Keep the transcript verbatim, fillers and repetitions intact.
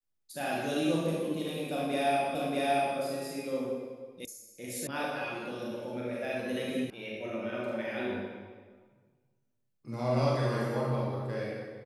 O sea, yo digo que tú tienes que cambiar, cambiar, por así decirlo, ese mal hábito de no comer vegetales, tienes que eh, por lo menos comer algo. No, no, que no hay forma, porque